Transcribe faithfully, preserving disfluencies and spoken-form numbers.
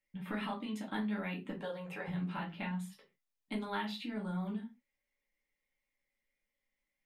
and for helping to underwrite the Building Through Him podcast. In the last year alone,